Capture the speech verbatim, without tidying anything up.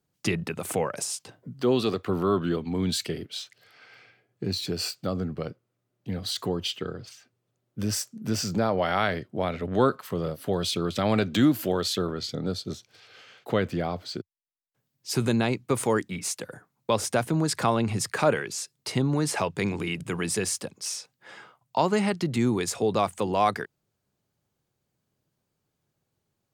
did to the forest. Those are the proverbial moonscapes. It's just nothing but, you know, scorched earth. This this is not why I wanted to work for the Forest Service. I want to do Forest Service, and this is quite the opposite. So the night before Easter, while Stefan was calling his cutters, Tim was helping lead the resistance. All they had to do was hold off the loggers.